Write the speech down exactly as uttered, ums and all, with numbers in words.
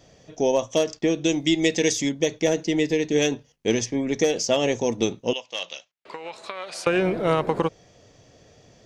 Коваққа төрден bir метр сүйілбәкке сантиметр түйен республика саң рекордын олықтады. Коваққа сайын прокурор